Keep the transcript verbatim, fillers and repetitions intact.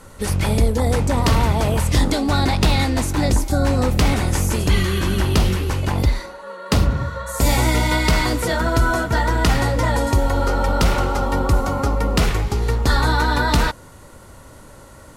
This paradise, don't wanna end this blissful fantasy. Sent over low. Uh